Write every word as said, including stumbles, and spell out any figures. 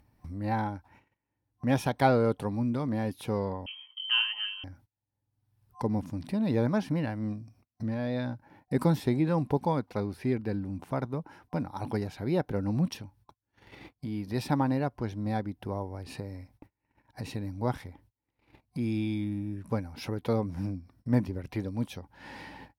me ha, me ha sacado de otro mundo, me ha hecho cómo funciona y además, mira, me ha, he conseguido un poco traducir del lunfardo, bueno, algo ya sabía, pero no mucho. Y de esa manera pues me he habituado a ese, a ese lenguaje. Y bueno, sobre todo me he divertido mucho.